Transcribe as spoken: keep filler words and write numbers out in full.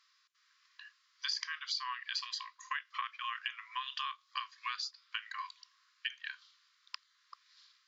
This kind of song is also quite popular in Malda of West Bengal, India.